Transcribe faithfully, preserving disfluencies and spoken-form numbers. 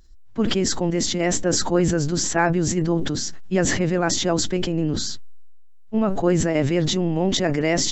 Por que escondeste estas coisas dos sábios e doutos, e as revelaste aos pequeninos? Uma coisa é ver de um monte agreste